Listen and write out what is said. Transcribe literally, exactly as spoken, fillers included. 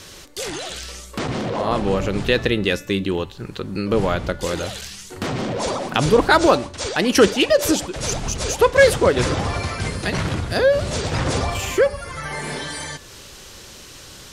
О боже, ну тебе трындец, ты идиот. Тут бывает такое, да. Абдурхамон, они что, тимятся? Что, что, что происходит? Они... Э? Чё?